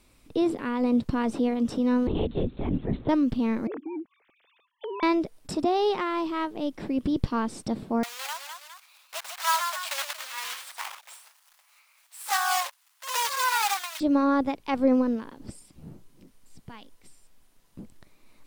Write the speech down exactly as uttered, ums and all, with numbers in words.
Is Island Paws here and teen only ages ten for some parent reasons. And today I have a creepypasta for you. It's called The Truth Behind Sex. So, there's one item in Jamaa that everyone loves. Spikes.